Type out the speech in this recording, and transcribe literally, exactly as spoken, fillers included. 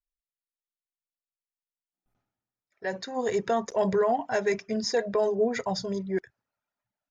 La tour est peinte en blanc avec une seule bande rouge en son milieu.